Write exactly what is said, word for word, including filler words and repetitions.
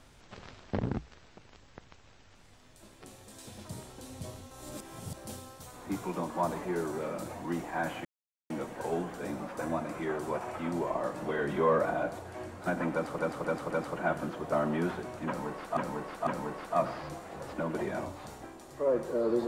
People don't want to hear uh, rehashing of old things. They want to hear what you are, where you're at. I think that's what that's what that's what that's what happens with our music. You know, it's you know, it's, you know, it's us. It's nobody else. Right. Uh, there's